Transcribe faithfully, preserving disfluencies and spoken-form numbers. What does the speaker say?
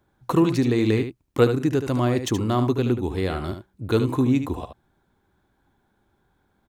ഉഖ്രുൽ ജില്ലയിലെ പ്രകൃതിദത്തമായ ചുണ്ണാമ്പുകല്ല് ഗുഹയാണ് ഖങ്ഖുയി ഗുഹ.